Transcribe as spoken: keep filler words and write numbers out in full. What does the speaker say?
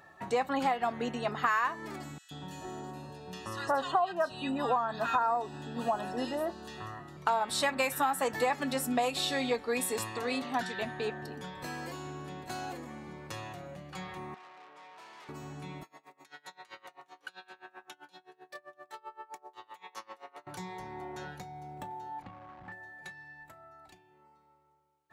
Definitely had it on medium high. So it's totally up to you on how you want to do this. Um, Chef Gason said definitely just make sure your grease is three hundred fifty.